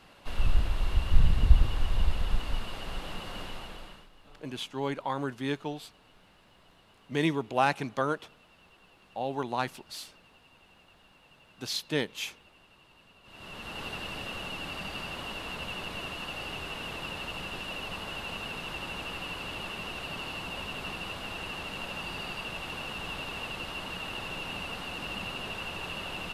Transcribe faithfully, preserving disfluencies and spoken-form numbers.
And destroyed armored vehicles. Many were black and burnt. All were lifeless. The stench.